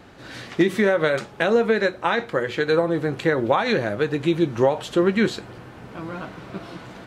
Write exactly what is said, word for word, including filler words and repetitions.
If you have an elevated eye pressure, they don't even care why you have it. They give you drops to reduce it. All right.